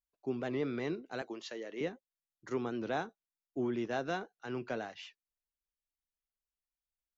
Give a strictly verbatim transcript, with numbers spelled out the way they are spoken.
convenientment a la conselleria, romandrà oblidada en un calaix.